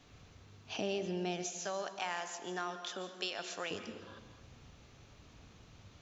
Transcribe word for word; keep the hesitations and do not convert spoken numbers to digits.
He is made so as not to be afraid.